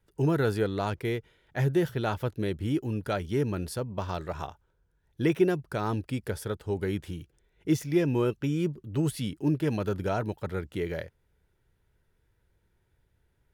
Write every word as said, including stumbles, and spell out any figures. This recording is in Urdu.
عمرؓ کے عہدِ خلافت میں بھی ان کا یہ منصب بحال رہا، لیکن اب کام کی کثرت ہو گئی تھی اس لیے مُعِیقِیب دُوسی ان کے مددگار مقرر کیے گئے۔